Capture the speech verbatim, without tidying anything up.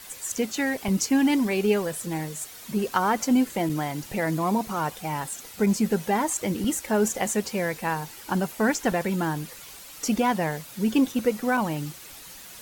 Stitcher, and TuneIn Radio listeners, the Odd to Newfoundland Paranormal Podcast brings you the best in East Coast esoterica on the first of every month. Together, we can keep it growing.